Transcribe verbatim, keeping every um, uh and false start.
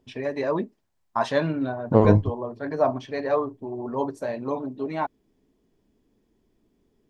المشاريع دي قوي، عشان ده اه. بجد والله بتركز على المشاريع دي قوي، واللي هو بتسهل لهم الدنيا.